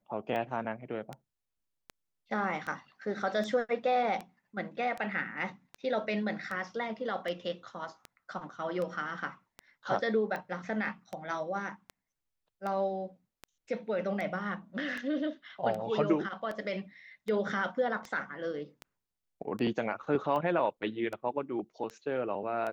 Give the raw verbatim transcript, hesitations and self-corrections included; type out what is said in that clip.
เขาแก้ท่านั่งให้ด้วยปะใช่ค่ะคือเขาจะช่วยแก้เหมือนแก้ปัญหาที่เราเป็นเหมือนคลาสแรกที่เราไปเทคคอร์สของเขาโยคะค่ะเขาจะดูแบบลักษณะของเราว่าเราเจ็บป่วยตรงไหนบ้างเหมือนครูโยคะก็จะเป็นโยคะเพื่อรักษาเลยโอ้ดีจังอะคือเขาให้เราไปยืนแล้วเขาก็ดูโพสเจอร์เราว่า